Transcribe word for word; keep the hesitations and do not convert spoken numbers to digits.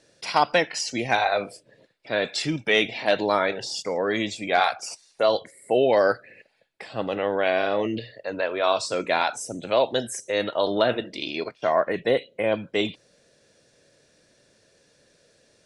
topics. We have kind of two big headline stories. We got Stealth four coming around, and then we also got some developments in eleven D, which are a bit ambiguous.